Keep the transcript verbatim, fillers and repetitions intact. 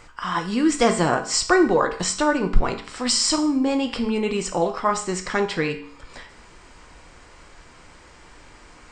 uh, used as a springboard, a starting point for so many communities all across this country